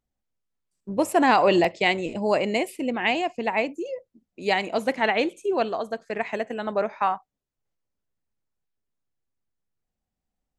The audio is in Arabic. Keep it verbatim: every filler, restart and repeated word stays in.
بص انا هقول لك، يعني هو الناس اللي معايا في العادي، يعني قصدك على عيلتي ولا قصدك في الرحلات اللي انا بروحها؟